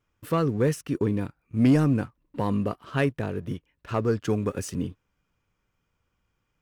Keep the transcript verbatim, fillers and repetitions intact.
ꯏꯝꯐꯥꯜ ꯋꯦꯁꯀꯤ ꯑꯣꯏꯅ ꯃꯤꯌꯥꯝꯅ ꯄꯥꯝꯕ ꯍꯥꯏ ꯇꯥꯔꯗꯤ ꯊꯥꯕꯜ ꯆꯣꯡꯕ ꯑꯁꯤꯅꯤ꯫